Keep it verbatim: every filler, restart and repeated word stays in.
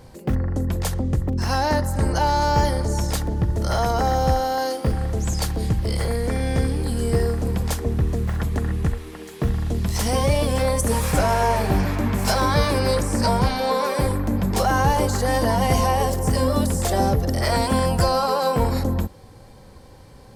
Should I have to stop and